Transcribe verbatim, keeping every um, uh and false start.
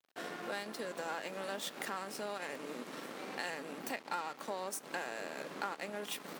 went to the English Council and and take a course, uh, uh, English